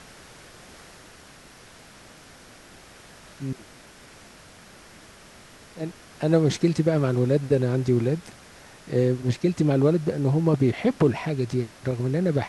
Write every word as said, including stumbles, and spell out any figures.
مم. أنا أنا مشكلتي بقى مع الولاد ده، أنا عندي ولاد. آه، مشكلتي مع الولد بقى ان هما بيحبوا الحاجه دي رغم ان انا